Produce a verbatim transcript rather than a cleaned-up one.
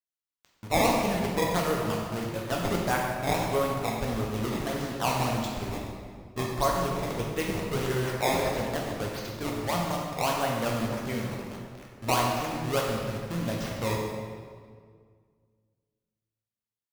All Henry four hundred monthly, the company-backed, fast-growing company with revolutionizing online schooling. We've partnered with big publishers, Allbirds and Netflix to do one-month online learning experience. Buying direct in Mexico.